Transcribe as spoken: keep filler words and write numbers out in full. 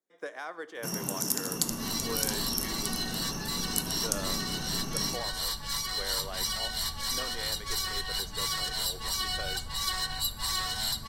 The average anime watcher would use the, the former, where like all, no new anime gets made, but there's still plenty of old ones, because